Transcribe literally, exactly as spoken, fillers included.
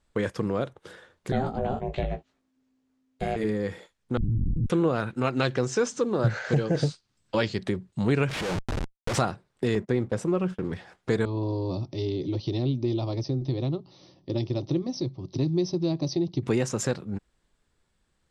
Voy a estornudar, creo. No, no, tranquilo. Eh, no, estornudar. No, no alcancé a estornudar, pero. Oye, que estoy muy resfriado. O sea, eh, estoy empezando a resfriarme. Pero eh, lo genial de las vacaciones de verano eran que eran tres meses, pues tres meses de vacaciones que podías hacer